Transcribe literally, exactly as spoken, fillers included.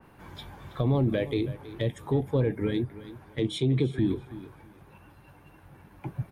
Come on, Batty, let's go for a drink and sink a few.